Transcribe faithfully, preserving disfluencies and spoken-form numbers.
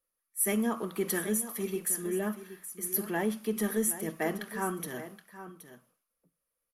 Sänger und Gitarrist Felix Müller ist zugleich Gitarrist der Band Kante.